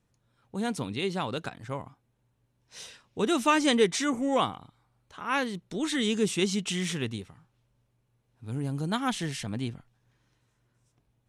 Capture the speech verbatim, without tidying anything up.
我想总结一下我的感受啊，我就发现这知乎啊，它不是一个学习知识的地方。我说杨哥，那是什么地方？